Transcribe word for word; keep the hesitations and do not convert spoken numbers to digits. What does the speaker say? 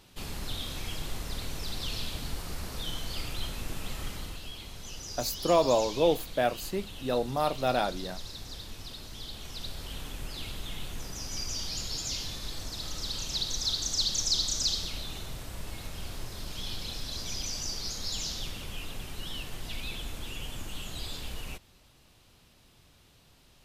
Es troba al Golf Pèrsic i al Mar d'Aràbia.